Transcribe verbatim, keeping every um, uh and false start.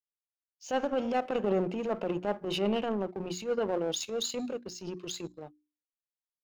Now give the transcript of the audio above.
S'ha de vetllar per garantir la paritat de gènere en la comissió d'avaluació sempre que sigui possible.